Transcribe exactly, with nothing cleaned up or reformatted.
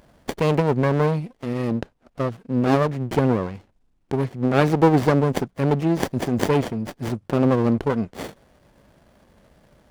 understanding of memory, and of knowledge generally. The recognizable resemblance of images and sensations is of fundamental importance.